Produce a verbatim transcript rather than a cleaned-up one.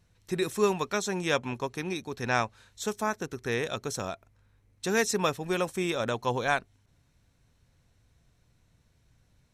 Thì địa phương và các doanh nghiệp có kiến nghị cụ thể nào xuất phát từ thực tế ở cơ sở ạ? Trước hết xin mời phóng viên Long Phi ở đầu cầu Hội An.